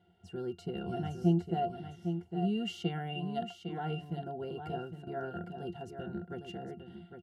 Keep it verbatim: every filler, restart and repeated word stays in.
It's really two. Yes, and I think too. that and I think that you sharing, you sharing life in the wake of your lake husband, Richard,